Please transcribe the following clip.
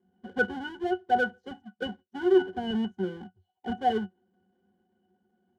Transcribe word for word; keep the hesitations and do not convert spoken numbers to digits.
to believe it, but it's just, it really calms me. And so